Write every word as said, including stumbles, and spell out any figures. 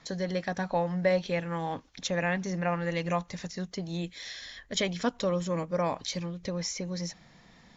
delle catacombe che erano, cioè veramente sembravano delle grotte fatte tutte di, cioè di fatto lo sono, però c'erano tutte queste cose